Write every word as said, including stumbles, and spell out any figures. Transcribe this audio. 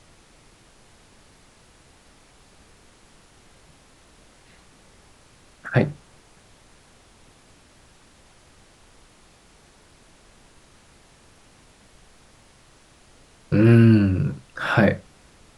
はい。うーん。はい。